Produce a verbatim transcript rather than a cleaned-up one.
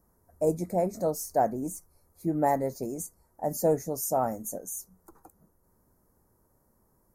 educational studies, humanities, and social sciences.